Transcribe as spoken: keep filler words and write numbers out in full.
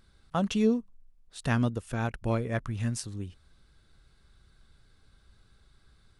"Aren't you?" stammered the fat boy apprehensively.